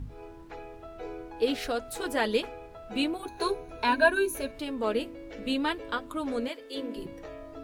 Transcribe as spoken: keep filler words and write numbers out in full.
এই স্বচ্ছ জালে বিমূর্ত এগারোই সেপ্টেম্বরে বিমান আক্রমণের ইঙ্গিত।